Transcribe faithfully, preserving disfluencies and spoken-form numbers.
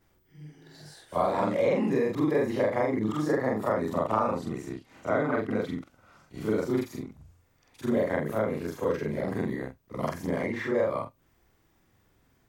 Weil am Ende tut er sich ja keinen, du tust ja keinen Gefallen, jetzt mal planungsmäßig. Sagen wir mal, ich bin der Typ, ich will das durchziehen. Ich tue mir ja keinen Gefallen, wenn ich das vollständig ankündige. Dann macht es mir eigentlich schwerer.